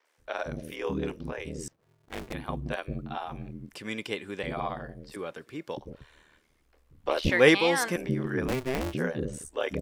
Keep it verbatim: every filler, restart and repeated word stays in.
uh, feel in a place and can help them um, communicate who they are to other people. But sure labels can. can be really dangerous. Like,